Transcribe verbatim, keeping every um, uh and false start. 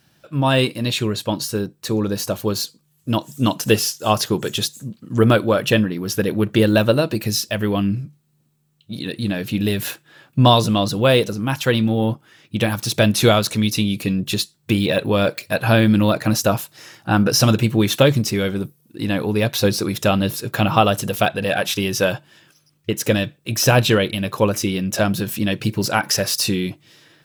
My initial response to, to all of this stuff was not not to this article, but just remote work generally, was that it would be a leveler because everyone, you, you know, if you live miles and miles away, it doesn't matter anymore. You don't have to spend two hours commuting. You can just be at work at home and all that kind of stuff. Um, but some of the people we've spoken to over the, you know, all the episodes that we've done have, have kind of highlighted the fact that it actually is a, it's going to exaggerate inequality in terms of, you know, people's access to